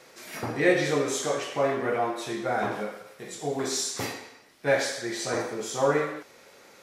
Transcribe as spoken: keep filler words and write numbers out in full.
The edges on the Scottish plain bread aren't too bad, but it's always best to be safe than sorry.